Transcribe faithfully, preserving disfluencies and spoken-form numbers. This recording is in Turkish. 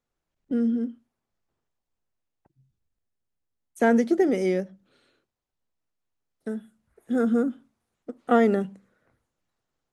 Hı hı. Sendeki de mi iyi? Hı hı. hı. Aynen.